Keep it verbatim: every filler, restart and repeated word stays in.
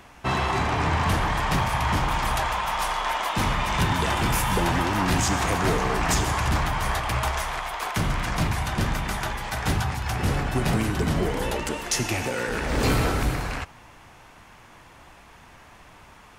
We bring the world together.